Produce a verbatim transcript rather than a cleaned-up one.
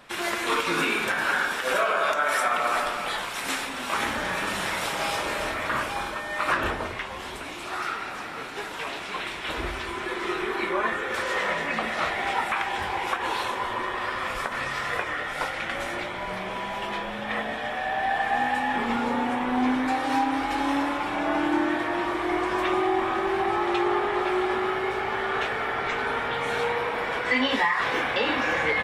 次はエイス。